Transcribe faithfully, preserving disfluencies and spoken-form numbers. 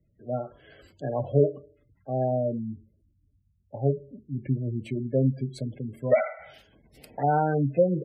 Uh, and I hope, um, I hope the people who tuned in took something from it. And then